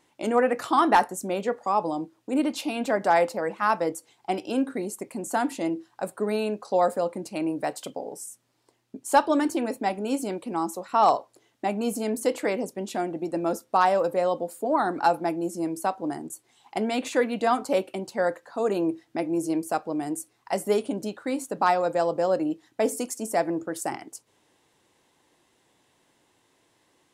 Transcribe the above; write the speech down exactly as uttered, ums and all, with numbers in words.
In order to combat this major problem, we need to change our dietary habits and increase the consumption of green, chlorophyll-containing vegetables. Supplementing with magnesium can also help. Magnesium citrate has been shown to be the most bioavailable form of magnesium supplements. And make sure you don't take enteric-coating magnesium supplements, as they can decrease the bioavailability by sixty-seven percent.